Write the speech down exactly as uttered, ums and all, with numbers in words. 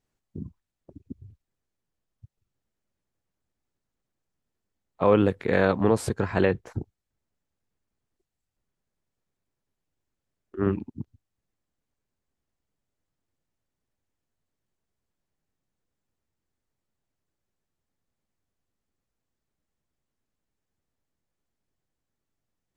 اقول لك آه، منسق رحلات. مم.